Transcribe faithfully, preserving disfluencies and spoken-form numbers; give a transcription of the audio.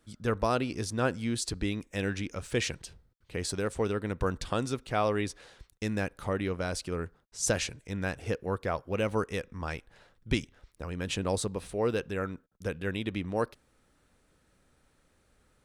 their body is not used to being energy efficient. Okay, so therefore they're going to burn tons of calories in that cardiovascular session, in that HIIT workout, whatever it might be. Now, we mentioned also before that there that there need to be more